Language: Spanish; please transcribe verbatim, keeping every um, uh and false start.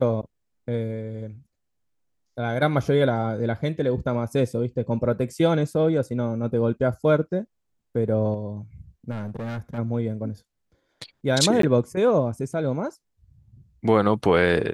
Eh, a la gran mayoría de la, de la gente le gusta más eso, ¿viste? Con protección es obvio, si no, no te golpeas fuerte, pero nada, entrenás, entrenás muy bien con eso. Y además Sí. del boxeo, ¿haces algo más? Bueno, pues